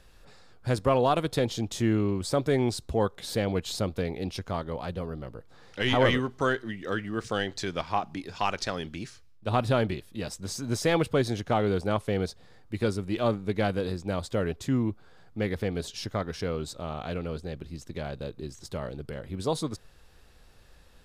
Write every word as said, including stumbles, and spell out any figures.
has brought a lot of attention to something's pork sandwich something in Chicago. I don't remember. Are you, However, are you, refer, are you referring to the hot be hot Italian beef? The hot Italian beef, yes. The, the sandwich place in Chicago that is now famous because of the other, the guy that has now started two mega famous Chicago shows. Uh, I don't know his name, but he's the guy that is the star in The Bear. He was also the